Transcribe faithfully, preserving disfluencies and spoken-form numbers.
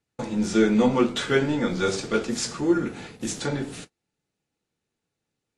In the normal training on the osteopathic school is twenty